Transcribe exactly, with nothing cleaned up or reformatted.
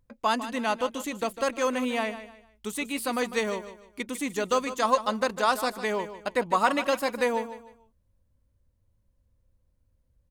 ਪੰਜ ਦਿਨਾਂ ਤੋਂ ਤੁਸੀਂ ਦਫ਼ਤਰ ਕਿਉਂ ਨਹੀਂ ਆਏ? ਤੁਸੀਂ ਕੀ ਸਮਝਦੇ ਹੋ ਕਿ ਤੁਸੀਂ ਜਦੋਂ ਵੀ ਚਾਹੋ ਅੰਦਰ ਜਾ ਸਕਦੇ ਹੋ ਅਤੇ ਬਾਹਰ ਨਿਕਲ ਸਕਦੇ ਹੋ?